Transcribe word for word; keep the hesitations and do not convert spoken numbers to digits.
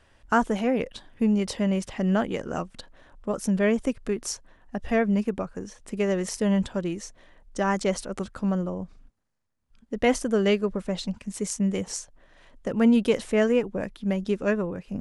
Arthur Heriot, whom the attorneys had not yet loved, brought some very thick boots, a pair of knickerbockers, together with Stone and Toddy's Digest of the Common Law. The best of the legal profession consists in this, that when you get fairly at work you may give over working,